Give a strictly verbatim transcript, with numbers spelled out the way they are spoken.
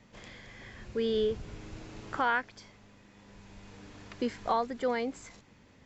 We caulked all the joints